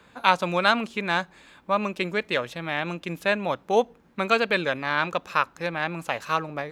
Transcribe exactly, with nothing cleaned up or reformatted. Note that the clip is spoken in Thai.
อ่ะสมมุตินะมึงคิดนะว่ามึงกินก๋วยเตี๋ยวใช่ไหมมึงกินเส้นหมดปุ๊บมันก็จะเป็นเหลือน้ำกับผักใช่ไหมมึงใส่ข้าวลงไป